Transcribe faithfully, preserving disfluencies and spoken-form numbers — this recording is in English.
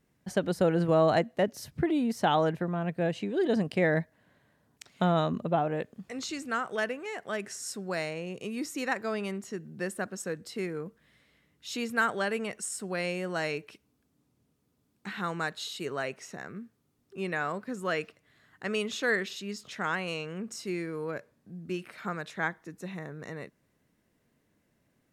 This episode as well. I, that's pretty solid for Monica. She really doesn't care um, about it. And she's not letting it like sway. And you see that going into this episode too. She's not letting it sway like how much she likes him, you know? Because like, I mean, sure, she's trying to become attracted to him and it